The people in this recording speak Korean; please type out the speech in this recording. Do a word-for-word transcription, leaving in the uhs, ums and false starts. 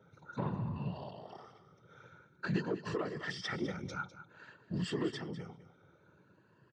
그리고 쿨하게 다시 자리에 앉아 웃음을 참으며